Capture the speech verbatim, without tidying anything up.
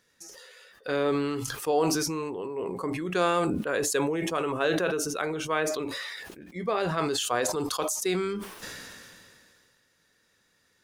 Ähm, vor uns ist ein, ein Computer, da ist der Monitor an einem Halter, das ist angeschweißt und überall haben wir es Schweißen und trotzdem